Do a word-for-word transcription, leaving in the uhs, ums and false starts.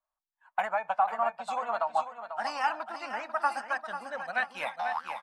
अरे भाई बता दो ना, किसी को नहीं बताऊंगा। अरे यार मैं तुझे नहीं बता सकता, चंदू ने मना किया है।